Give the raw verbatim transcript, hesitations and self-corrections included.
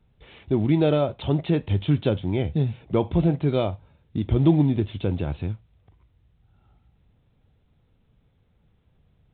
근데 우리나라 전체 대출자 중에 예. 몇 퍼센트가 이 변동금리 대출자인지 아세요?